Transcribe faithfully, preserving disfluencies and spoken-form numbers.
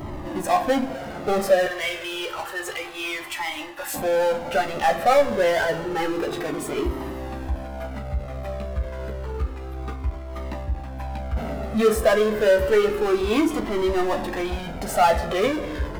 is offered. Also, the Navy offers a year of training before joining A D F O L, where I mainly got to go to sea. You'll study for three to four years, depending on what degree you decide to do.